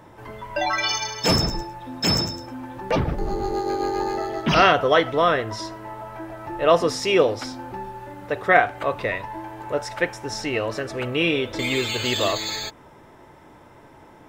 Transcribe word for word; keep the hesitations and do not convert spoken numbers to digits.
Ah, the light blinds. It also seals. The crap. Okay. Let's fix the seal, since we need to use the debuff.